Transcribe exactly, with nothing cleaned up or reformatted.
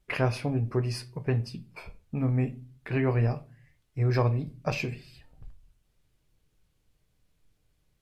Création d'une police OpenType nommée Gregoria est aujourd'hui achevée.